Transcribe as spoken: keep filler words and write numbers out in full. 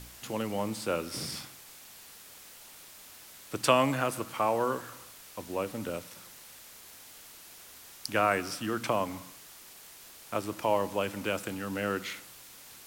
twenty-one says, the tongue has the power of life and death. Guys, your tongue has the power of life and death in your marriage.